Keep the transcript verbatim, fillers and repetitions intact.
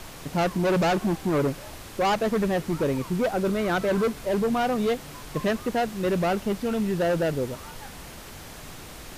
साथ मेरे बाल खींच नहीं हो रहे, तो आप ऐसे डिफेंस नहीं करेंगे, ठीक है। अगर मैं यहाँ पे एल्बो एल्बो मार रहा हूँ, ये डिफेंस के साथ मेरे बाल खींच रहे, मुझे ज़्यादा दर्द होगा।